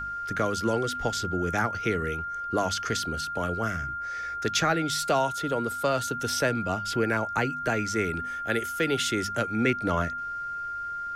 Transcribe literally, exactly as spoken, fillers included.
to go as long as possible without hearing Last Christmas by Wham. The challenge started on the first of December, so we're now eight days in, and it finishes at midnight